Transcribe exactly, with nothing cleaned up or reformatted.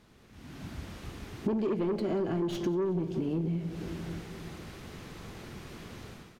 Nimm dir eventuell einen Stuhl mit Lehne.